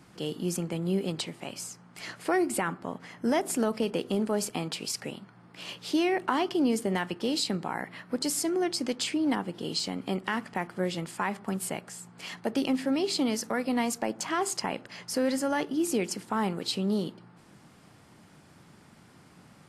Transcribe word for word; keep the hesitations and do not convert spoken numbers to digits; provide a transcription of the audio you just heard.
okay, using the new interface. For example, let's locate the invoice entry screen. Here, I can use the navigation bar, which is similar to the tree navigation in A C P A C version five point six. But the information is organized by task type, so it is a lot easier to find what you need.